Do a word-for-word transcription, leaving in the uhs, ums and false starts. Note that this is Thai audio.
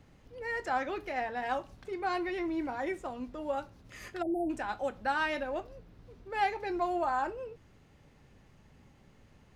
แม่จ๋าก็แก่แล้วที่บ้านก็ยังมีหมาอีกสองตัวแล้วลุงจ๋าอดได้แต่ว่าแม่ก็เป็นเบาหวาน